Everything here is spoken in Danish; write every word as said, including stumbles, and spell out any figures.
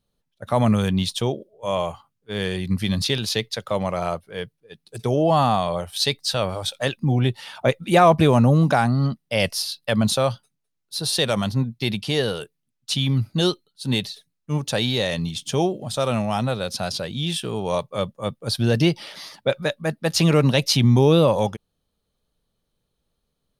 der kommer noget NIS to, og øh, i den finansielle sektor kommer der øh, DORA og sektor og alt muligt. Og jeg oplever nogle gange, at, at man så, så sætter man sådan et dedikeret team ned, sådan et, nu tager I af NIS to, og så er der nogle andre, der tager sig I S O og, og, og, og så videre. Det, hvad, hvad, hvad tænker du er den rigtige måde at